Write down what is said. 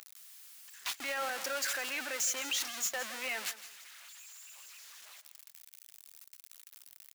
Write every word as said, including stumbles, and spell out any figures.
Белая трость калибра семь шестьдесят два.